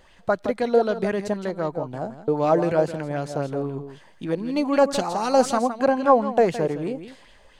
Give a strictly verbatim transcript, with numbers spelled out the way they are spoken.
పత్రికల్లో లభ్య రచనలే కాకుండా వాళ్ళు రాసిన వ్యాసాలు ఇవన్నీ కూడా చాలా సమగ్రంగా ఉంటాయి సార్. ఇవి